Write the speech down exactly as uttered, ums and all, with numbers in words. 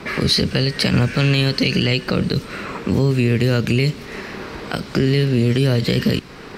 उससे पहले चैनल पर नहीं हो तो एक लाइक कर दो। वो वीडियो अगले अगले वीडियो आ जाएगा।